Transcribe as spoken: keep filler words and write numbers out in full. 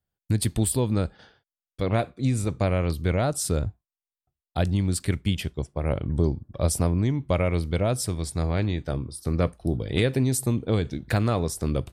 Ну, типа, условно, пора, из-за «Пора разбираться», одним из кирпичиков пора, был основным «Пора разбираться» в основании там стендап-клуба. И это не стенд... Ой, это канала стендап-клуба.